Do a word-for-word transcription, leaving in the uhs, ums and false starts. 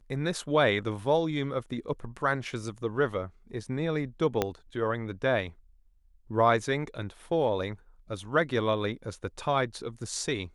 In this way, the volume of the upper branches of the river is nearly doubled during the day, rising and falling as regularly as the tides of the sea.